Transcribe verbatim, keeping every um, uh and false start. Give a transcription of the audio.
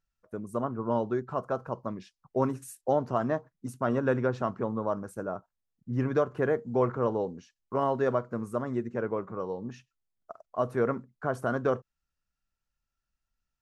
baktığımız zaman Ronaldo'yu kat kat katlamış. on tane İspanya La Liga şampiyonluğu var mesela. yirmi dört kere gol kralı olmuş. Ronaldo'ya baktığımız zaman yedi kere gol kralı olmuş. Atıyorum kaç tane? dört